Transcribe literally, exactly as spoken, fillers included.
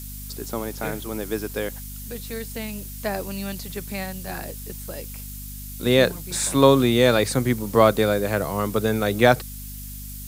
it so many times yeah. when they visit there. But you were saying that when you went to Japan, that it's like yeah, slowly, yeah. Like some people broad daylight they had an arm, but then like you have to